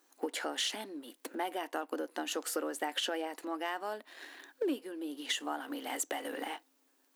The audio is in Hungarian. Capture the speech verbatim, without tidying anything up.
hogyha a semmit megátalkodottan sokszorozzák saját magával, végül mégis valami lesz belőle.